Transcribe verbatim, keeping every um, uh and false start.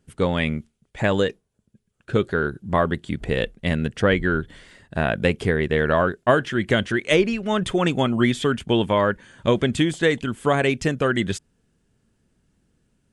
going pellet cooker barbecue pit, and the Traeger uh, they carry there at Ar- Archery Country, eighty-one twenty-one Research Boulevard, open Tuesday through Friday, ten thirty to